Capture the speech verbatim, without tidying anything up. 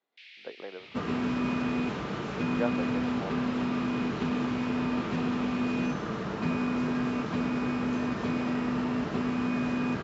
Like like that. Just like a small.